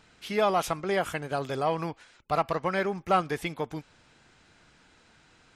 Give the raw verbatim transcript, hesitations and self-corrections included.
a la Asamblea General de la ONU para proponer un plan de cinco puntos